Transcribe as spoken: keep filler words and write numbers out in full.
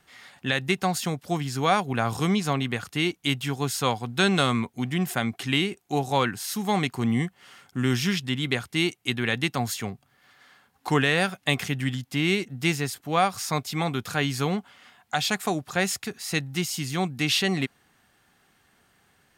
La détention provisoire ou la remise en liberté est du ressort d'un homme ou d'une femme clé au rôle souvent méconnu, le juge des libertés et de la détention. Colère, incrédulité, désespoir, sentiment de trahison, à chaque fois ou presque, cette décision déchaîne les